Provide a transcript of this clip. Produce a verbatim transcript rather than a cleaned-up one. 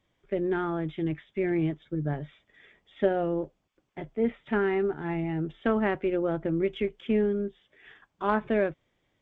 and knowledge and experience with us. So at this time, I am so happy to welcome Richard Kuhns, author of